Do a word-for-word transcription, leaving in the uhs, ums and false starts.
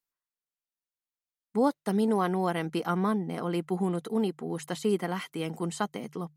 Vuotta minua nuorempi Amanne oli puhunut unipuusta siitä lähtien, kun sateet loppuivat.